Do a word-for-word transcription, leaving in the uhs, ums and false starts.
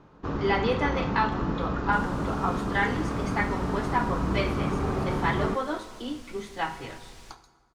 La dieta de A. A. australis está compuesta por peces, cefalópodos y crustáceos.